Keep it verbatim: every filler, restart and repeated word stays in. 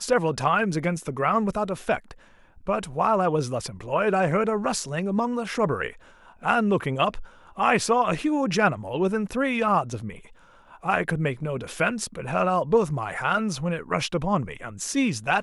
several times against the ground without effect, but while I was thus employed I heard a rustling among the shrubbery, and looking up, I saw a huge animal within three yards of me. I could make no defence, but held out both my hands when it rushed upon me, and seized that